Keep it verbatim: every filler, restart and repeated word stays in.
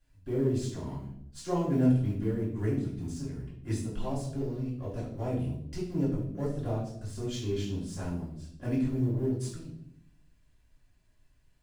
Very strong, strong enough to be very gravely considered, is the possibility of that writing taking up an orthodox association of sounds and becoming a world speak.